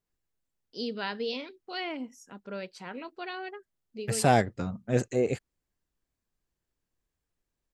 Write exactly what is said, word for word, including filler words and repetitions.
y va bien, pues aprovecharlo por ahora, digo yo. Exacto. Es, es